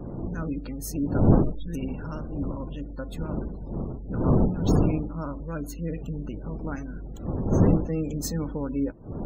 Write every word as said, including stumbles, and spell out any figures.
Now you can see that actually have your object that you are now seeing uh, right here in the outliner. Same thing in semaphore.